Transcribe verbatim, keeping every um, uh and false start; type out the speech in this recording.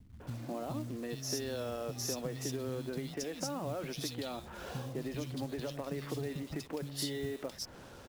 Voilà, mais c'est, euh, c'est, on va essayer de, de réitérer ça. Voilà, je sais qu'il y a, il y a des gens qui m'ont déjà parlé, il faudrait éviter Poitiers, parce